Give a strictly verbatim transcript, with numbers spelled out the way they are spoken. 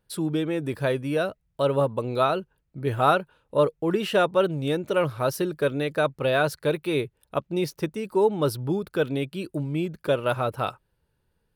सूबे में दिखाई दिया और वह बंगाल, बिहार और ओडिशा पर नियंत्रण हासिल करने का प्रयास करके अपनी स्थिति को मजबूत करने की उम्मीद कर रहा था।